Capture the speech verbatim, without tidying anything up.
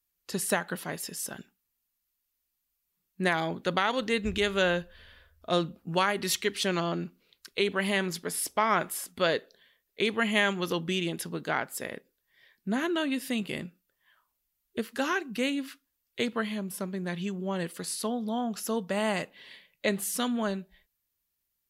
to sacrifice his son. Now, the Bible didn't give a, a wide description on Abraham's response, but Abraham was obedient to what God said. Now I know you're thinking, if God gave Abraham something that he wanted for so long, so bad, and someone